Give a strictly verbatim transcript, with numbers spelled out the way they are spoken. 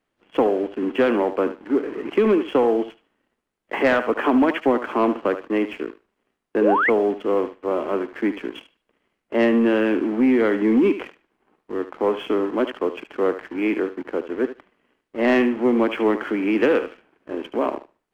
souls in general, but human souls have a much more complex nature than the souls of uh, other creatures. And uh, we are unique. We're closer, much closer to our Creator because of it. And we're much more creative as well.